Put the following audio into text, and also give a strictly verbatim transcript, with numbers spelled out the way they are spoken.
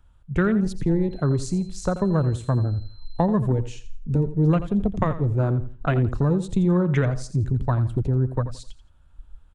During this period, I received several letters from her, all of which, though reluctant to part with them, I enclosed to your address in compliance with your request.